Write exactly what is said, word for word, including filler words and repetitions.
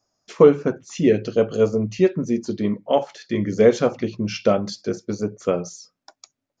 Voll verziert repräsentierten sie zudem oft den gesellschaftlichen Stand des Besitzers.